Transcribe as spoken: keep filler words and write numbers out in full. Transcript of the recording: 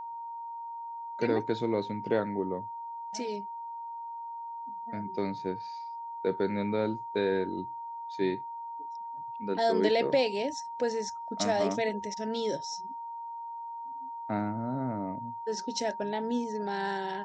Dime. Creo que solo hace un triángulo. Sí, Entonces, dependiendo del, del, sí, del a donde le tubito. pegues, pues escucha Ajá. diferentes sonidos. Ah, Se escucha con la misma